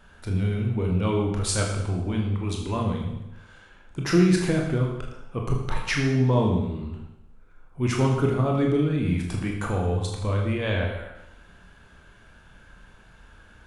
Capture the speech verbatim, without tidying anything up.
afternoon, when no perceptible wind was blowing, the trees kept up a perpetual moan, which one could hardly believe to be caused by the air.